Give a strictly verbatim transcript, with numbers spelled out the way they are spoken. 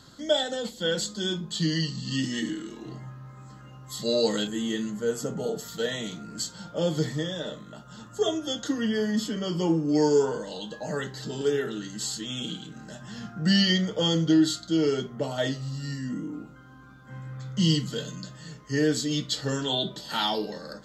manifested to you. For the invisible things of him from the creation of the world are clearly seen, being understood by you. Even his eternal power